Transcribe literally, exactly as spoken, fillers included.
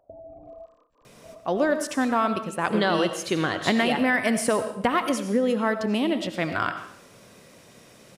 alerts turned on because that would no, be it's too much. a nightmare. Yeah. And so that is really hard to manage if I'm not